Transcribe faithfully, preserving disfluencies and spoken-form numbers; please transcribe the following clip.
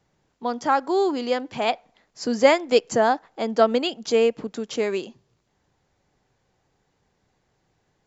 Montague William Pett, Suzann Victor and Dominic J Puthucheary